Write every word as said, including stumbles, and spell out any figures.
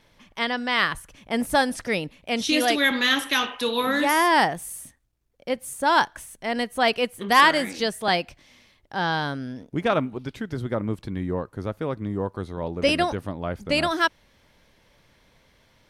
and a mask and sunscreen. And she, she has like, to wear a mask outdoors? Yes. It sucks. And it's like, it's I'm that sorry. is just like... Um, we got to, the truth is we got to move to New York because I feel like New Yorkers are all living a different life than They us. don't have...